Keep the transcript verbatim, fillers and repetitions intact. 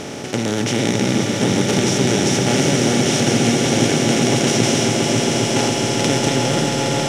emerging